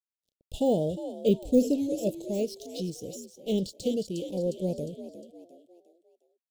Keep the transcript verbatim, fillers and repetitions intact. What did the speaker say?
Paul, a prisoner of Christ Jesus, and Timothy our brother,